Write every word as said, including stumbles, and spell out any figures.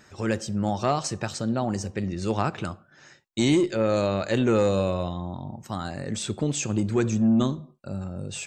relativement rares. Ces personnes-là, on les appelle des oracles. Et euh, elles, euh, enfin, elles se comptent sur les doigts d'une main euh,